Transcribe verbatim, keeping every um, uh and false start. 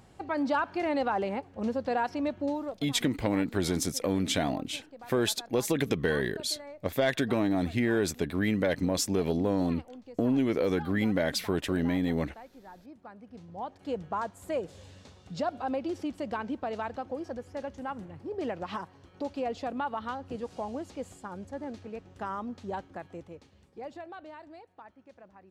Each component presents its own challenge. First, let's look at the barriers. A factor going on here is that the greenback must live alone, only with other greenbacks for it to remain a one. जब Amethi seat से गांधी परिवार का कोई सदस्य अगर चुनाव नहीं भी लड़ रहा तो के एल शर्मा वहां के जो कांग्रेस के सांसद हैं उनके लिए काम किया करते थे। के एल शर्मा बिहार में पार्टी के प्रभारी